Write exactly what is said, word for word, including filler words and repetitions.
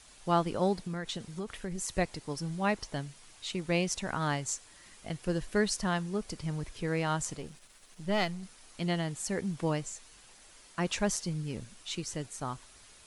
While the old merchant looked for his spectacles and wiped them, she raised her eyes, and for the first time looked at him with curiosity. Then, in an uncertain voice, "I trust in you," she said softly.